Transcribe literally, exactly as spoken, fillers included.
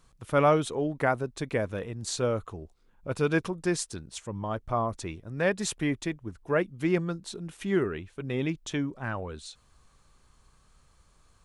The fellows all gathered together in circle, at a little distance from my party, and there disputed with great vehemence and fury for nearly two hours.